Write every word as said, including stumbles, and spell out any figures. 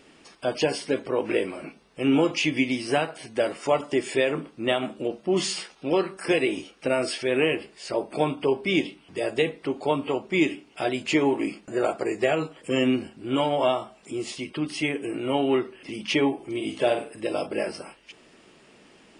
această problemă. În mod civilizat, dar foarte ferm, ne-am opus oricărei transferări sau contopiri, de adeptul contopiri a liceului de la Predeal în noua instituție, în noul liceu militar de la Breaza.